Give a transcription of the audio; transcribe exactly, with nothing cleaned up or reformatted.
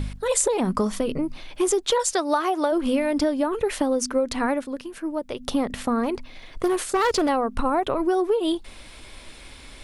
I say, Uncle Phaeton, is it just to lie low here until yonder fellows grow tired of looking for what they can't find, then have flight on our part, or will we...